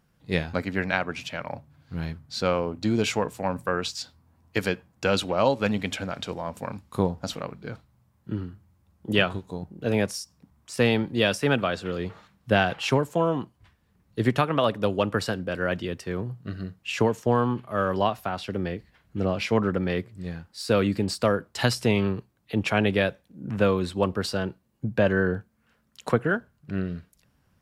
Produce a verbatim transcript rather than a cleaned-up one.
Yeah. Like if you're an average channel. Right. So do the short form first. If it does well, then you can turn that into a long form. Cool. That's what I would do. Mm-hmm. Yeah. Cool, cool. I think that's same. Yeah. Same advice really. That short form, if you're talking about like the one percent better idea too, mm-hmm. short form are a lot faster to make and they're a lot shorter to make. Yeah. So you can start testing and trying to get those one percent better quicker. Mm.